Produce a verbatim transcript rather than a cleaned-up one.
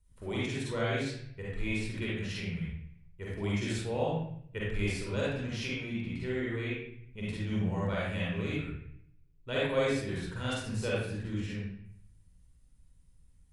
If wages rise, it pays to get machinery. If wages fall, it pays to let the machinery deteriorate and to do more by hand labor. Likewise, there's a constant substitution